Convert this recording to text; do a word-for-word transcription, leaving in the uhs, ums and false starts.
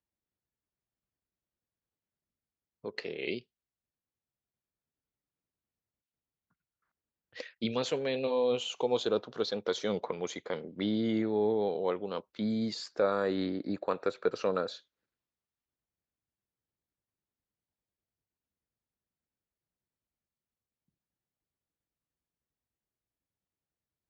okey. Y más o menos, ¿cómo será tu presentación? ¿Con música en vivo o alguna pista? ¿Y y cuántas personas?